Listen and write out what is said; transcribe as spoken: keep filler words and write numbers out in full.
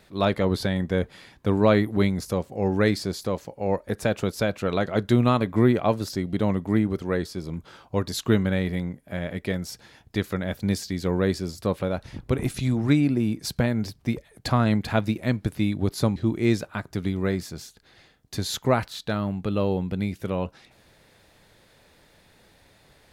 like I was saying, the the right wing stuff or racist stuff or et cetera, et cetera. Like, I do not agree. Obviously, we don't agree with racism or discriminating uh, against different ethnicities or races and stuff like that. But if you really spend the time to have the empathy with someone who is actively racist, to scratch down below and beneath it all.